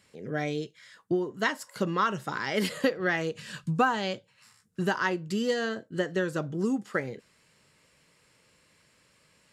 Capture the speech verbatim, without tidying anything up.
right? Well, that's commodified, right? But the idea that there's a blueprint